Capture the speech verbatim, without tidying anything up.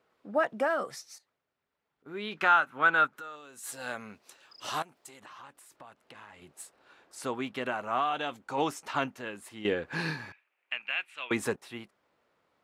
What ghosts? We got one of those, um, haunted hotspot guides. So we get a lot of ghost hunters here. And that's always a treat.